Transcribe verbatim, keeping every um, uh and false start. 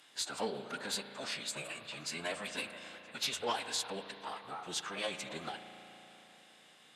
First of all, because it pushes the engines in everything, which is why the sport department was created in that